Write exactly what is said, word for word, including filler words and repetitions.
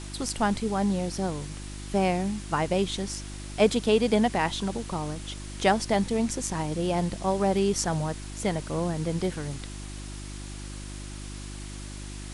She was twenty-one years old, fair, vivacious, educated in a fashionable college, just entering society and already somewhat cynical and indifferent.